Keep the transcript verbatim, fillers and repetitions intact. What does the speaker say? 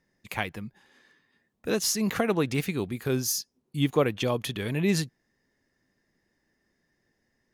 educate them. But that's incredibly difficult because you've got a job to do, and it is